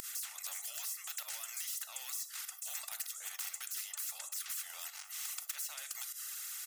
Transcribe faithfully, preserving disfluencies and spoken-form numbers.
zu unserem großen Bedauern nicht aus, um aktuell den Betrieb fortzuführen. Deshalb